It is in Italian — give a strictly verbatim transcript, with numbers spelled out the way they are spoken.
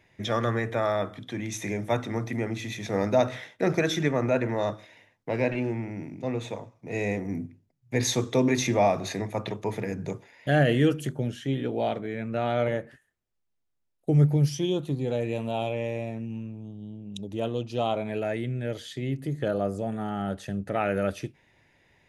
Già una meta più turistica, infatti molti miei amici ci sono andati. Io ancora ci devo andare, ma magari, mm, non lo so, ehm, verso ottobre ci vado, se non fa troppo freddo. Eh, io ti consiglio, guardi, di andare, come consiglio ti direi di andare, mm, di alloggiare nella Inner City, che è la zona centrale della città,